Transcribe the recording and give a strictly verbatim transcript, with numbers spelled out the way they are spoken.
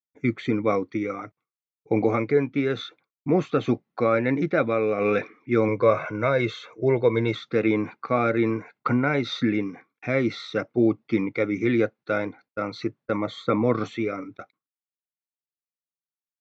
yksinvaltiaan. Onko hän kenties mustasukkainen Itävallalle, jonka naisulkoministerin Karin Knaislin häissä Putin kävi hiljattain tanssittamassa morsianta?